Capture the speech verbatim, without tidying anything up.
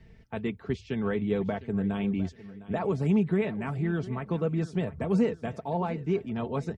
I did Christian radio back in the nineties. That was Amy Grant. Now here's Michael W. Smith. That was it. That's all I did. You know, it wasn't